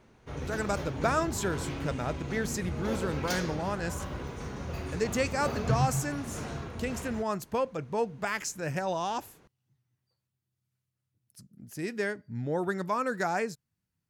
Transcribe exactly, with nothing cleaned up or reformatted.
I'm talking about the Bouncers who come out, the Beer City Bruiser and Brian Milanis. And they take out the Dawsons. Kingston wants Pope, but Pope backs the hell off. See, they're more Ring of Honor guys.